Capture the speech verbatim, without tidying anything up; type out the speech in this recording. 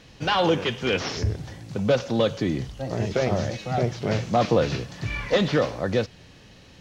Now look at this. But best of luck to you. Thanks. Thanks. All right. Thanks, man. My pleasure. Intro, our guest.